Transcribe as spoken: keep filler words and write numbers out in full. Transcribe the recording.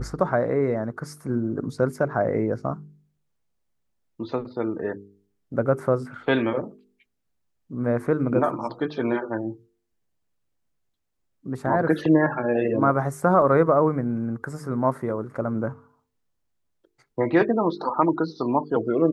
قصته حقيقية يعني، قصة المسلسل حقيقية صح؟ مسلسل ايه؟ ده جاد فازر. فيلم بقى؟ فيلم جاد لا، ما فازر. اعتقدش ان هي حقيقية. مش ما عارف. اعتقدش ان هي حقيقية، ما لا. بحسها قريبة قوي من من قصص المافيا والكلام ده. هي كده كده مستوحاة من قصص المافيا، وبيقولوا